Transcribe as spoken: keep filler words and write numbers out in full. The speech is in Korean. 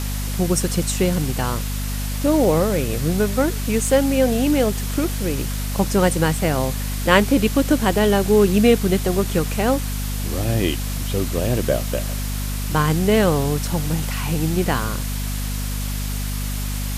보고서 제출해야 합니다. Don't worry. Remember? You sent me an email to proofread. 걱정하지 마세요. 나한테 리포터 봐달라고 이메일 보냈던 거 기억해요? Right. I'm so glad about that. 맞네요. 정말 다행입니다.